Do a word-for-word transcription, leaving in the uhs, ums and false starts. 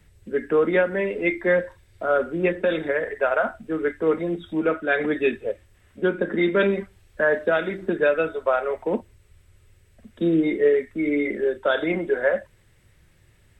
Victoria में एक V S L है इदारा जो विक्टोरियन स्कूल ऑफ लैंग्वेजेस है, जो तकरीबन चालीस से ज्यादा जुबानों को की की तालीम जो है